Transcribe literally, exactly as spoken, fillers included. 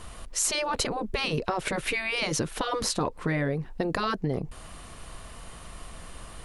See what it will be after a few years of farm stock rearing and gardening.